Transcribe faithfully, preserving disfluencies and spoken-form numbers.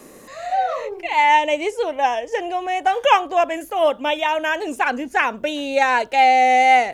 แกในที่สุดอ่ะฉันก็ไม่ต้องครองตัวเป็นโสดมายาวนานถึงสามสิบสามปีอ่ะแก